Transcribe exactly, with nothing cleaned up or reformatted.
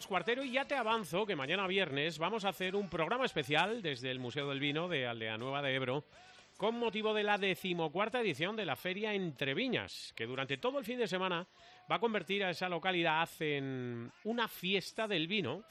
Cuartero, y ya te avanzo que mañana viernes vamos a hacer un programa especial desde el Museo del Vino de Aldea Nueva de Ebro con motivo de la decimocuarta edición de la Feria Entre Viñas, que durante todo el fin de semana va a convertir a esa localidad en una fiesta del vino